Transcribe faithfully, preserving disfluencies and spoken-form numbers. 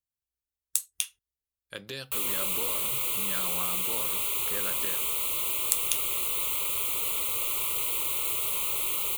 adek ewi aboro nyau wang aboro kel adek.